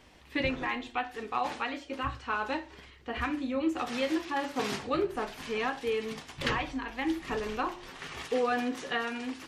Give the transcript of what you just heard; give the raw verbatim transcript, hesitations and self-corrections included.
für den kleinen Spatz im Bauch, weil ich gedacht habe, dann haben die Jungs auf jeden Fall vom Grundsatz her den gleichen Adventskalender. Und ähm,